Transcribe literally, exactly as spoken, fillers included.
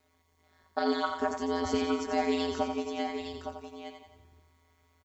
A lot of customers say it's very inconvenient, inconvenient.